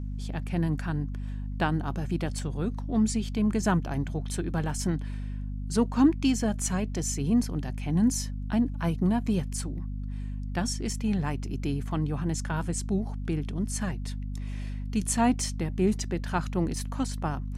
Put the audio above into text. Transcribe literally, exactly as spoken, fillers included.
ich erkennen kann, dann aber wieder zurück, um sich dem Gesamteindruck zu überlassen. So kommt dieser Zeit des Sehens und Erkennens ein eigener Wert zu. Das ist die Leitidee von Johannes Graves Buch Bild und Zeit. Die Zeit der Bildbetrachtung ist kostbar,